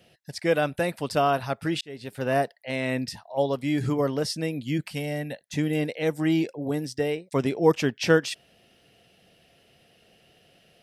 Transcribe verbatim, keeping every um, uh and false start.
That's good. I'm thankful, Todd. I appreciate you for that. And all of you who are listening, you can tune in every Wednesday for the Orchard Church